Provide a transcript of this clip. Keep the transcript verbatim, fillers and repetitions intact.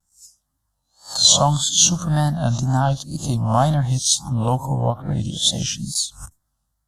The songs Superman and Denied became minor hits on local rock radio stations.